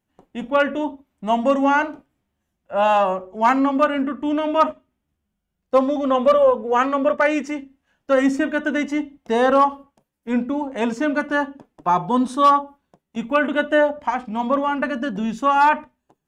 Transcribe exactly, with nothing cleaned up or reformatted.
equal to number one one number into two number तो मुझे number one number पाई तो LCM केते देछि तेरह इंटू एलसीएम केते बावन सौ इक्वल टू केते फास्ट नंबर वन टा केते दुई सौ आठ